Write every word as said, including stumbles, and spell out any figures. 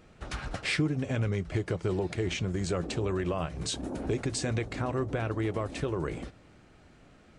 Should an enemy pick up the location of these artillery lines, they could send a counter battery of artillery.